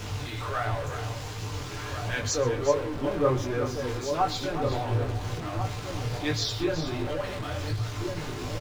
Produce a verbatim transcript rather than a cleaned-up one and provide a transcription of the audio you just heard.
crowd. And so what one of those is, it's not spin the ointment, it's spin the ointment.